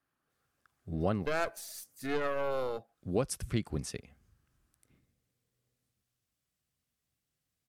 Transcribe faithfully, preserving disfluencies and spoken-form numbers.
One. That's still... What's the frequency?